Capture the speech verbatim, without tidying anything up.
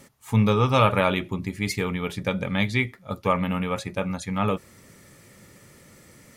Fundador de la Real i Pontifícia Universitat de Mèxic, actualment Universitat Nacional Autònoma.